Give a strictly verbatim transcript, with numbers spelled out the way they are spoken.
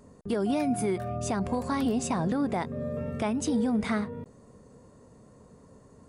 有院子想铺花园小路的，赶紧用它。